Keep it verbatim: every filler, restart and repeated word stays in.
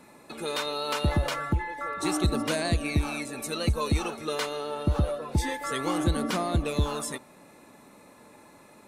Just get the baggies until they call you the plug. Say one's in a condo. Say